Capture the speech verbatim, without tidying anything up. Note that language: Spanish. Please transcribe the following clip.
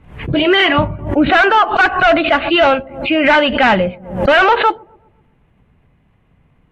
Primero, usando factorización sin radicales, podemos